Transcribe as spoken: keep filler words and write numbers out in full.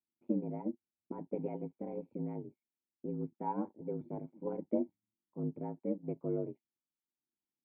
general materiales tradicionales y gustaba de usar fuertes contrastes de colores.